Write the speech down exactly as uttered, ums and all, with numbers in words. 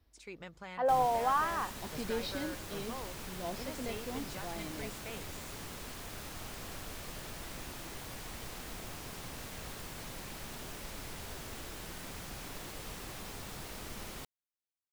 treatment plan. ฮัลโหลว่า oxidation is loss of electrons via free space.